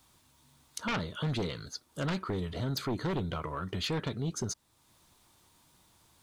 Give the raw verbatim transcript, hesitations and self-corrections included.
Hi, I'm James, and I created hands free coding dot org to share techniques and